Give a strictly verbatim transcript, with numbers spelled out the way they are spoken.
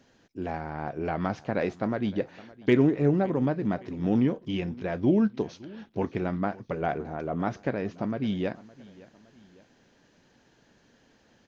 la, la máscara esta amarilla, pero era una broma de matrimonio y entre adultos, porque la, la, la, la máscara esta amarilla